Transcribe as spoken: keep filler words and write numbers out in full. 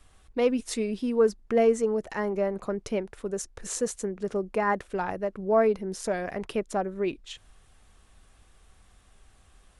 Maybe, too, he was blazing with anger and contempt for this persistent little gadfly that worried him so and kept out of reach.